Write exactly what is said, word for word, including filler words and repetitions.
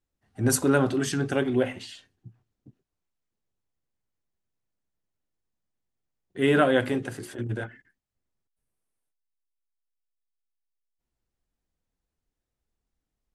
الناس كلها ما تقولش ان انت راجل وحش. ايه رأيك انت في الفيلم ده؟